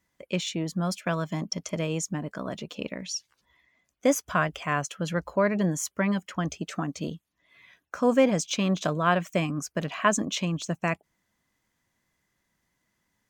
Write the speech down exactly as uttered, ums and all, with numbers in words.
the issues most relevant to today's medical educators. This podcast was recorded in the spring of twenty twenty. COVID has changed a lot of things, but it hasn't changed the fact